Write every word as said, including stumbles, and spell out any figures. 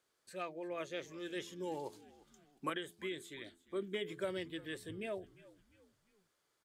Să acolo așa și nu dă și nouă mă pensiile. Păi medicamente trebuie să-mi iau.